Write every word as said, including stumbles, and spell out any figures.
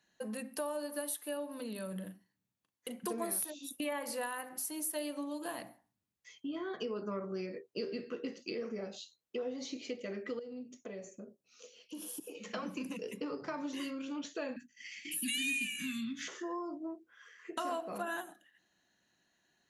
De todas, acho que é o melhor. Tu Também consegues acho. viajar sem sair do lugar. Yeah, eu adoro ler. Eu, eu, eu, eu, aliás, eu às vezes fico chateada porque eu leio muito depressa. Então, tipo, eu acabo os livros num instante. E depois eu fico, hum, fogo. Já pá. Opa!